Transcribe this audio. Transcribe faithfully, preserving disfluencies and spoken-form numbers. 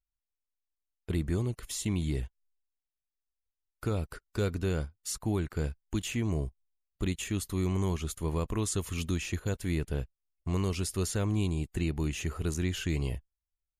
Ребенок в семье. Как, когда, сколько, почему? Предчувствую множество вопросов, ждущих ответа, множество сомнений, требующих разрешения.